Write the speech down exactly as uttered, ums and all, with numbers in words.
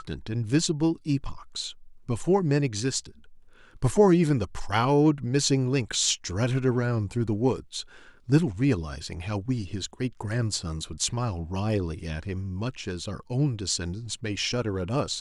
reluctant, invisible epochs, before men existed, before even the proud missing link strutted around through the woods, little realizing how we, his great-grandsons, would smile wryly at him, much as our own descendants may shudder at us